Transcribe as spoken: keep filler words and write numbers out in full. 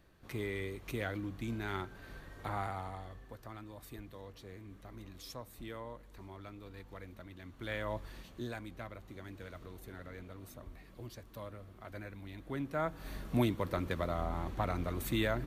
que, que aglutina a, pues estamos hablando de doscientos ochenta mil socios, estamos hablando de cuarenta mil empleos, la mitad prácticamente de la producción agraria andaluza, un sector a tener muy en cuenta, muy importante para, para Andalucía.